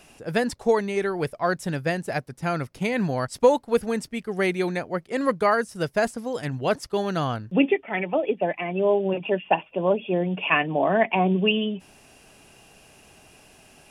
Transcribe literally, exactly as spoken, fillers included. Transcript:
Events coordinator with arts and events at the town of Canmore, spoke with Windspeaker Radio Network in regards to the festival and what's going on. Winter Carnival is our annual winter festival here in Canmore, and we